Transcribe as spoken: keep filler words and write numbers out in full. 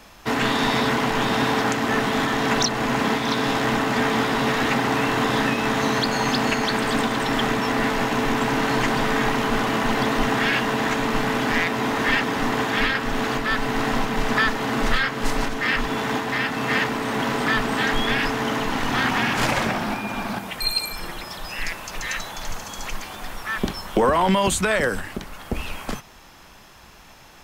We're almost there.